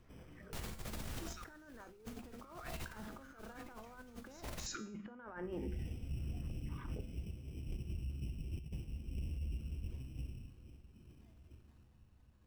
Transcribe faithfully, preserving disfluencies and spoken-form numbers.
Kanona bihurtzeko asko zerrazagoa nuke gizona banintz.